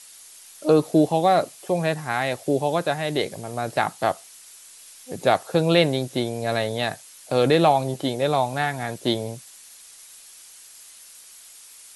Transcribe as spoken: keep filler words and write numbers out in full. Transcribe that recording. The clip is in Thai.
เออ ครูเขาก็ ช่วงท้าย ๆ อะ ครูเขาก็จะให้เด็กอะมันมาจับแบบ จับเครื่องเล่นจริง ๆ อะไรเงี้ย เออ ได้ลองจริง ๆ ได้ลองหน้างานจริง